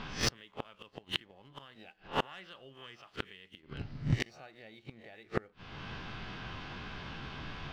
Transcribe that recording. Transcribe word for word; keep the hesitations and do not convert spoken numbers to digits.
to make whatever the fuck you want. Like, yeah. Why does it always have to be a human? It's like, yeah, you can get it for a